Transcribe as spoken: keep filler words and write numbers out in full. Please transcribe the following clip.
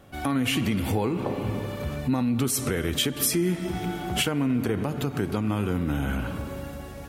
Am ieșit din hol, m-am dus spre recepție și am întrebat-o pe doamna Lemaire.